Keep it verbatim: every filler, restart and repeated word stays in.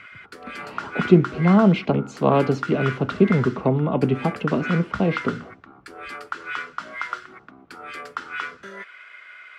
Auf dem Plan stand zwar, dass wir eine Vertretung bekommen, aber de facto war es eine Freistunde.